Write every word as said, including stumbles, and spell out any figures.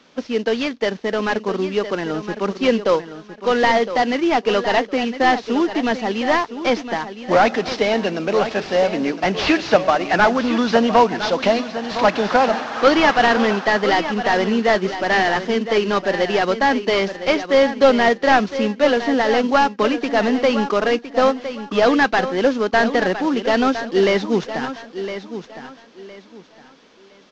y el tercero Marco Rubio con el once por ciento. Con la altanería que lo caracteriza, su última salida, esta. Where I could stand in the middle of Fifth Avenue and shoot somebody and I wouldn't lose any voters, okay? It's like incredible. Podría pararme en mitad de la Quinta Avenida, disparar a la gente y no perdería votantes. Este es Donald Trump, sin pelos en la lengua, políticamente incorrecto, y a una parte de los votantes republicanos les gusta. Les gusta. Les gusta.